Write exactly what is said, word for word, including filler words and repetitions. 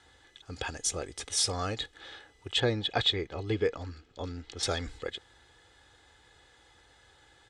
and pan it slightly to the side. We'll change, actually I'll leave it on, on the same register.